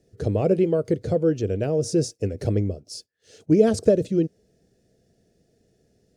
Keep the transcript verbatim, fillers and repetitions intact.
commodity market coverage and analysis in the coming months. We ask that if you